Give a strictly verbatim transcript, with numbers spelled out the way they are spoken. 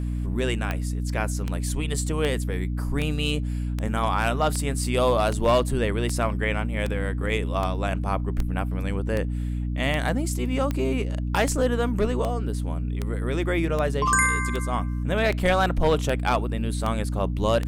really nice. It's got some like sweetness to it. It's very creamy. You know, I love C N C O as well too. They really sound great on here. They're a great uh, Latin pop group if you're not familiar with it. And I think Stevie Aoki isolated them really well in this one. Really great utilization. It's a good song. And then we got Carolina Polachek out with a new song. It's called Blood